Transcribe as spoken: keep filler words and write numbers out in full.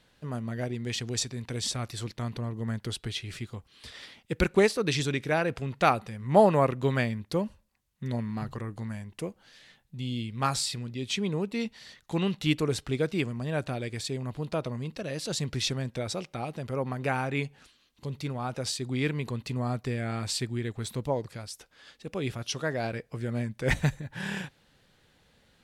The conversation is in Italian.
ma magari invece voi siete interessati soltanto a un argomento specifico. E per questo ho deciso di creare puntate mono argomento, non macro argomento, di massimo dieci minuti, con un titolo esplicativo, in maniera tale che se una puntata non vi interessa semplicemente la saltate, però magari continuate a seguirmi, continuate a seguire questo podcast. Se poi vi faccio cagare, ovviamente